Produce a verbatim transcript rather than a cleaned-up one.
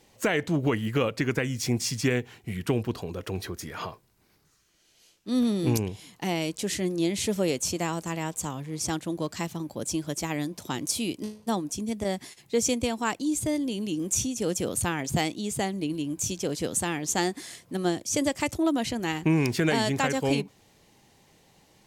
再度过一个这个在疫情期间与众不同的中秋节哈。嗯，嗯哎，就是您是否也期待澳大利亚早日向中国开放国境和家人团聚？那我们今天的热线电话一三零零七九九三二三一三零零七九九三二三，那么现在开通了吗？盛楠？嗯，现在已经开通。呃大家可以